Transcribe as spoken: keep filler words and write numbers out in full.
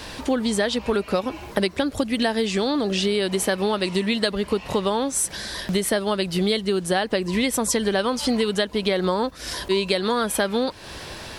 Pour le visage et pour le corps, avec plein de produits de la région. Donc j'ai des savons avec de l'huile d'abricot de Provence, des savons avec du miel des Hautes-Alpes, avec de l'huile essentielle de lavande fine des Hautes-Alpes également, et également un savon